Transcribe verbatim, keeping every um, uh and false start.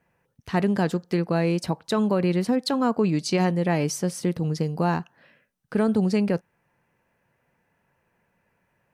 다른 가족들과의 적정 거리를 설정하고 유지하느라 애썼을 동생과 그런 동생 곁